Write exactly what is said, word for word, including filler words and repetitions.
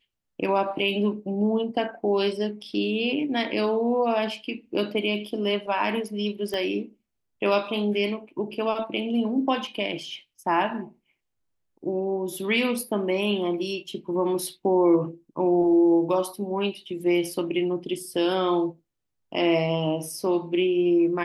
Eu aprendo muita coisa que, né, eu acho que eu teria que ler vários livros aí para eu aprender no- o que eu aprendo em um podcast, sabe? Os Reels também ali, tipo, vamos supor, eu gosto muito de ver sobre nutrição, é, sobre